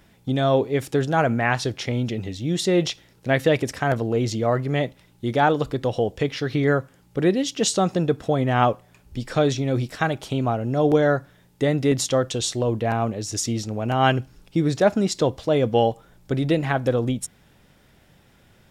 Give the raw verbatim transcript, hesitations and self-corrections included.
you know, if there's not a massive change in his usage, then I feel like it's kind of a lazy argument. You got to look at the whole picture here, but it is just something to point out because, you know, he kind of came out of nowhere, then did start to slow down as the season went on. He was definitely still playable, but he didn't have that elite